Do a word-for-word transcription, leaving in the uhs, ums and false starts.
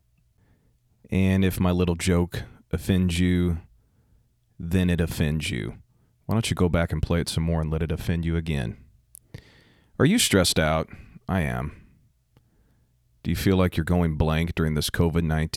And if my little joke offends you, then it offends you. Why don't you go back and play it some more and let it offend you again? Are you stressed out? I am. Do you feel like you're going blank during this covid nineteen